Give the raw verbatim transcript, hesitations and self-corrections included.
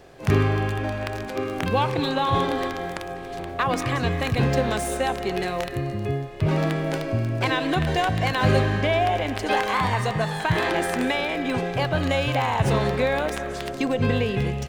Walking along, I was kind of thinking to myself, you know, and I looked up and I looked dead into the eyes of the finest man you ever laid eyes on. Girls, you wouldn't believe it.